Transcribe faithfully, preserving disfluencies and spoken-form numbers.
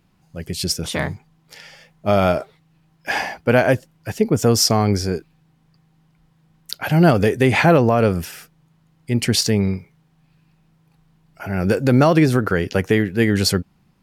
Like it's just a sure. thing. Uh, but I, I think with those songs, it, I don't know, they, they had a lot of interesting, I don't know, the, the melodies were great. Like they, they were just a